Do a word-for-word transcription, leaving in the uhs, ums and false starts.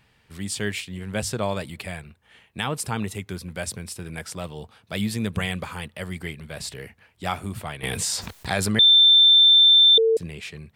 researched, and you've invested all that you can. Now it's time to take those investments to the next level by using the brand behind every great investor, Yahoo Finance. As America's destination,